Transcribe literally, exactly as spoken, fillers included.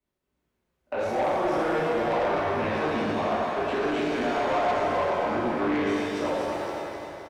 As long as there is water in a cooking pot, the church cannot rise above one hundred degrees Celsius.